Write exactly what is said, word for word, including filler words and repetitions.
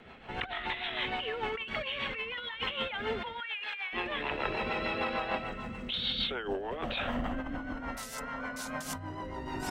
You make me feel like a young boy again. Say what?